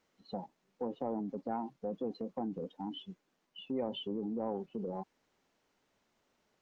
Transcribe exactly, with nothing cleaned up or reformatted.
小或效用不佳的这些患者常识，需要使用药物治疗。